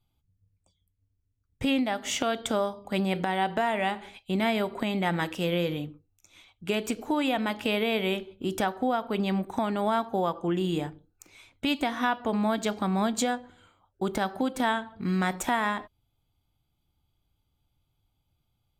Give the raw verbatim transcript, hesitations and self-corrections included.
Pinda kushoto kwenye barabara inayokwenda Makerere. Geti kuu ya Makerere itakuwa kwenye mkono wako wa kulia. Pita hapo moja kwa moja, utakuta mataa